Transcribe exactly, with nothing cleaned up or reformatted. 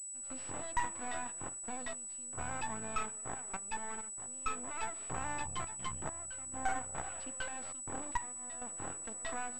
Se você quiser pra gente namorar, amor, uma foto de foto, amor. Te peço por favor, é quase